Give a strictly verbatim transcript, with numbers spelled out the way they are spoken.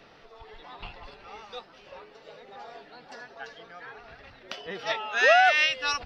Ei,